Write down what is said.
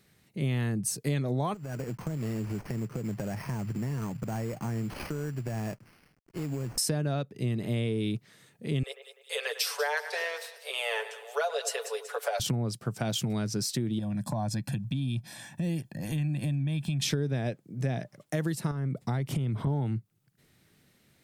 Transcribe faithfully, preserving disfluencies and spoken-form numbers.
And and a lot of that equipment is the same equipment that I have now, but I, I ensured that it was set up in a in an attractive and relatively professional, as professional as a studio in a closet could be, in in making sure that that every time I came home,